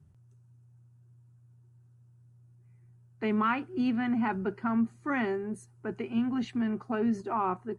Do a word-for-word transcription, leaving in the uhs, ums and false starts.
They might even have become friends, but the Englishman closed off the